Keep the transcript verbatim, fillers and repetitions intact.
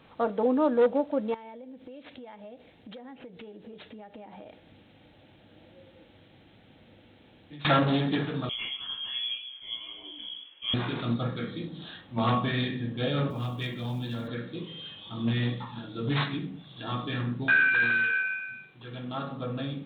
और दोनों लोगों को न्यायालय में पेश किया है, जहां से जेल भेज दिया गया है। संपर्क करके वहाँ पे गए और वहाँ पे गांव में जाकर के हमने ज़बीह की, जहाँ पे हमको जगन्नाथ बरनई